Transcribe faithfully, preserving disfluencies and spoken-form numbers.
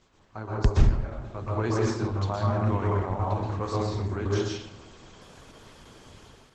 I was there, but wasted no time going around and crossing the bridge.